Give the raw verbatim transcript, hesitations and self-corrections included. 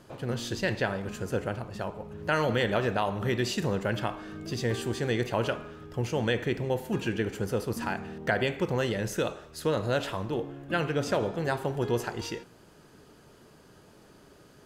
就能实现这样一个纯色转场的效果。当然我们也了解到，我们可以对系统的转场进行属性的一个调整，同时我们也可以通过复制这个纯色素材，改变不同的颜色，缩短它的长度，让这个效果更加丰富多彩一些。